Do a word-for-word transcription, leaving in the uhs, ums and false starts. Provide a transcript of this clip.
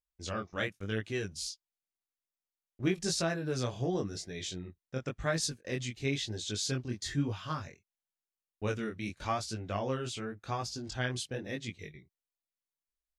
aren't right for their kids. We've decided as a whole in this nation that the price of education is just simply too high, whether it be cost in dollars or cost in time spent educating.